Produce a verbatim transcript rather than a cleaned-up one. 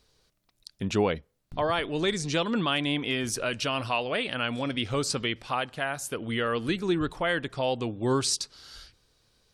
Enjoy. All right. Well, ladies and gentlemen, my name is uh, John Holloway, and I'm one of the hosts of a podcast that we are legally required to call The Worst